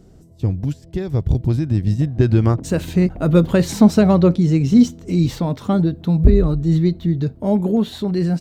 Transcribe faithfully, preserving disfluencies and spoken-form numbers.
Christian Bousquet va proposer des visites dès demain. Ça fait à peu près cent cinquante ans qu'ils existent et ils sont en train de tomber en désuétude. En gros, ce sont des